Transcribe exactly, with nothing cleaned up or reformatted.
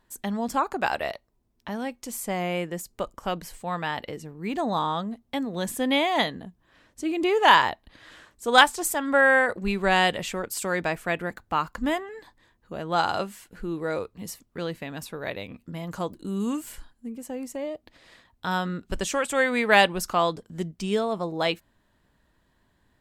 and we'll talk about it. I like to say this book club's format is read along and listen in. So you can do that. So last December, we read a short story by Fredrik Backman, who I love, who wrote, he's really famous for writing A Man Called Ove, I think is how you say it. Um, but the short story we read was called The Deal of a Life.